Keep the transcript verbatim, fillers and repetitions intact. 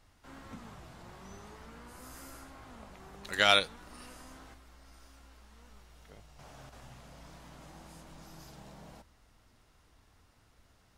I got it.